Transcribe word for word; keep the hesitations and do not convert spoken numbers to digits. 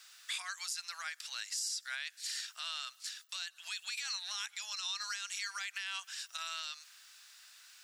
heart was in the right place, right? Um, but we, we got a lot going on around here right now. Um,